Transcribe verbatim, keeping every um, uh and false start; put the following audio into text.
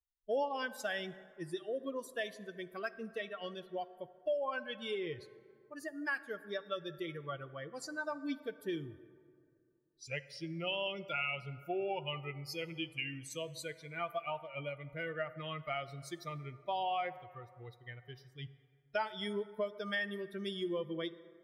All I'm saying is the orbital stations have been collecting data on this rock for four hundred years. What does it matter if we upload the data right away? What's another week or two? Section nine thousand four hundred seventy-two, subsection Alpha Alpha eleven, paragraph nine thousand six hundred five, the first voice began officiously. Don't you quote the manual to me, you overweight